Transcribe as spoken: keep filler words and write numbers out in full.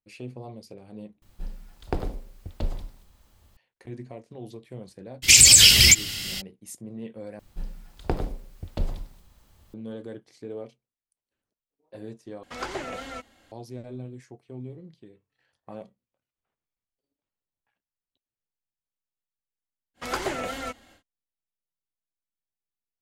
Şey falan mesela hani kredi kartını uzatıyor mesela. Yani ismini öğren. Bunun öyle gariplikleri var. Evet ya. Bazı yerlerde şok oluyorum ki. Hani